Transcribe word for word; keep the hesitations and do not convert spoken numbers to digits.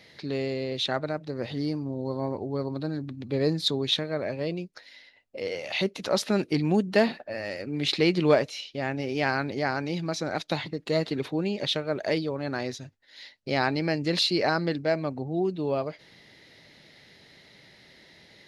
لشعبان عبد الرحيم ور- ورمضان البرنس ويشغل أغاني. آه، حتة أصلا المود ده آه، مش لاقيه دلوقتي. يعني يعني يعني إيه مثلا أفتح كده تليفوني أشغل أي أغنية أنا عايزها؟ يعني ما انزلش أعمل بقى مجهود وأروح